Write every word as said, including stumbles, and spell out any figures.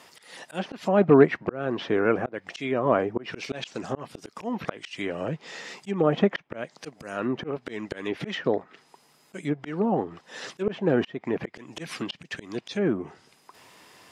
As the fibre-rich bran cereal had a G I which was less than half of the cornflakes G I, you might expect the bran to have been beneficial. But you'd be wrong. There was no significant difference between the two.